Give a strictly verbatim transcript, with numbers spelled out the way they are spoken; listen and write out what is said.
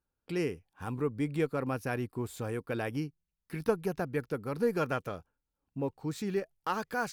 clay हाम्रो विज्ञ कर्मचारीको सहयोगका लागि कृतज्ञता व्यक्त गर्दै गर्दा त म खुसीले आकाश